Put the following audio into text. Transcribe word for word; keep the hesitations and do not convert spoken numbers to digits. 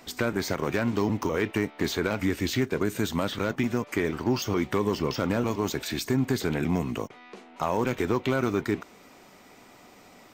está desarrollando un cohete que será diecisiete veces más rápido que el ruso y todos los análogos existentes en el mundo. Ahora quedó claro de que